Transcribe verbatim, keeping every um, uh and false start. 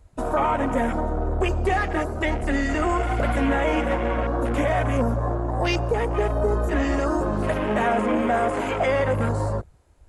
Falling down, we got nothing to lose, but tonight we carry on. We got nothing to lose, a thousand miles ahead of us.